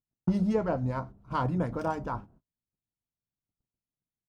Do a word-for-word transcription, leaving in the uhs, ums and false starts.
เหี้ยๆแบบเนี้ยหาที่ไหนก็ได้จ้ะ